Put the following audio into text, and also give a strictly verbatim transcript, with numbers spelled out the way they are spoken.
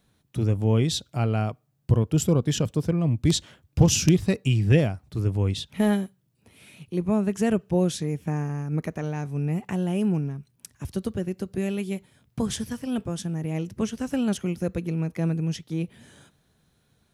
του The Voice, αλλά πρωτού στο ρωτήσω αυτό θέλω να μου πεις πώς σου ήρθε η ιδέα του The Voice. Λοιπόν, δεν ξέρω πόσοι θα με καταλάβουνε, αλλά ήμουνα αυτό το παιδί το οποίο έλεγε πόσο θα ήθελα να πάω σε ένα reality, πόσο θα ήθελα να ασχοληθώ επαγγελματικά με τη μουσική,